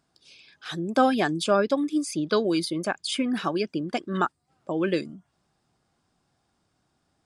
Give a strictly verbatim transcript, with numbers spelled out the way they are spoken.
很多人在冬天時都會選擇穿厚一點的襪保暖